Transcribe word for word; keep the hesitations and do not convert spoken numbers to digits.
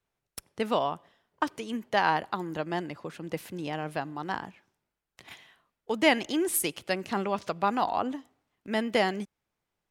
det var att det inte är andra människor som definierar vem man är. Och den insikten kan låta banal, men den